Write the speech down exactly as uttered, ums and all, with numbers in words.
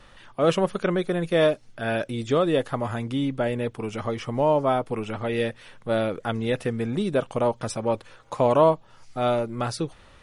آیا شما فکر میکنین که ایجاد یک هماهنگی بین پروژه های شما و پروژه های امنیت ملی در قرى و قصبات کارا محسوب